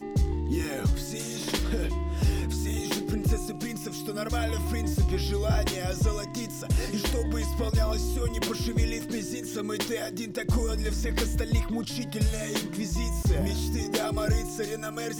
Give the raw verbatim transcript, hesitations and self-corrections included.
Yeah, все ищут, все ищут принцессы принцев, что нормально в принципе, желание озолотиться. И чтобы исполнялось все, не пошевелив мизинцем. И ты один такой, а для всех остальных мучительная инквизиция. Мечты дама рыцаря на Мерсе